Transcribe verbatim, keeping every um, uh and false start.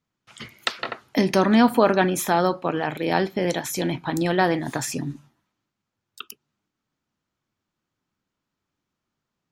El torneo fue organizado por la Real Federación Española de Natación.